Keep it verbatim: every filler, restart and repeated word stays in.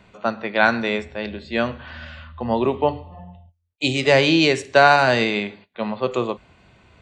bastante grande esta ilusión como grupo. Y de ahí está, eh, que nosotros